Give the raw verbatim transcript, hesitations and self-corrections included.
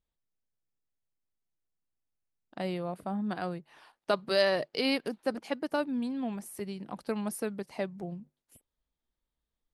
ايوه فاهمة قوي. طب آه، ايه انت بتحب؟ طب مين ممثلين اكتر ممثل بتحبه؟